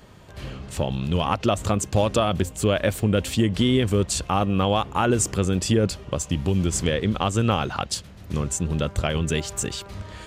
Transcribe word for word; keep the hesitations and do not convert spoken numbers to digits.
Vom nur Atlas-Transporter bis zur F hundertvier G wird Adenauer alles präsentiert, was die Bundeswehr im Arsenal hat. neunzehnhundertdreiundsechzig.